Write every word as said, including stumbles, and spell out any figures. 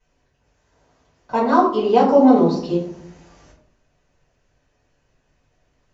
канал илья колмановский.